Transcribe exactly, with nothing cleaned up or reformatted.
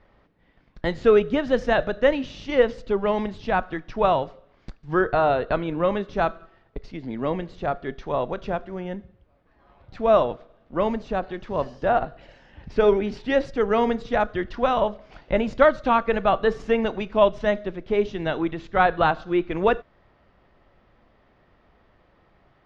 And so he gives us that, but then he shifts to Romans chapter twelve. Ver, uh, I mean, Romans chapter, excuse me, Romans chapter twelve. What chapter are we in? twelve. Romans chapter twelve. Duh. So he shifts to Romans chapter twelve, and he starts talking about this thing that we called sanctification that we described last week, and what